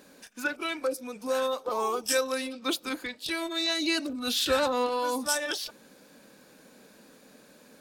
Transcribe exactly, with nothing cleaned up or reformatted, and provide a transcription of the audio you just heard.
Закрой басмутло, делаю то, что хочу, я еду на шоу.